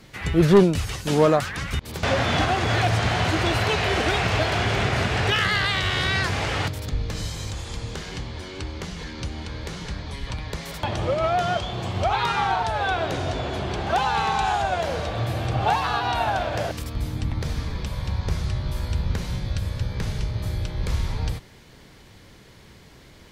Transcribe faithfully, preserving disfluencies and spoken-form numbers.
Eugene, nous voilà.